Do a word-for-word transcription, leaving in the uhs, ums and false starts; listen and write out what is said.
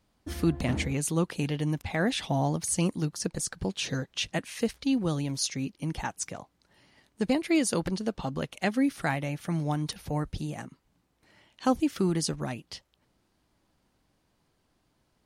The food pantry is located in the parish hall of Saint Luke's Episcopal Church at fifty William Street in Catskill. The pantry is open to the public every Friday from one to four p.m. Healthy food is a right.